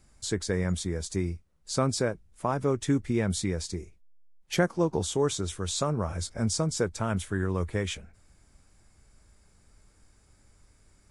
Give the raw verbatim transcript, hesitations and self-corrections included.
six a m C S T, sunset, five oh two p m C S T. Check local sources for sunrise and sunset times for your location.